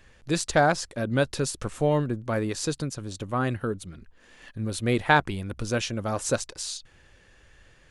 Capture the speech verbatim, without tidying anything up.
This task Admetus performed by the assistance of his divine herdsman, and was made happy in the possession of Alcestis.